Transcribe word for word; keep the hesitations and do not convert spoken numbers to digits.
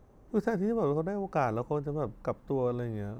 คือแทนที่จะแบบเขาได้โอกาสแล้วเขาจะแบบกลับตัวอะไรอย่างเงี้ย